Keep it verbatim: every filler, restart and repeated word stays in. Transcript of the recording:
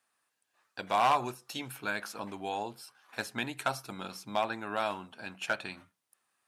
A bar with team flags on the walls has many customers mulling around and chatting.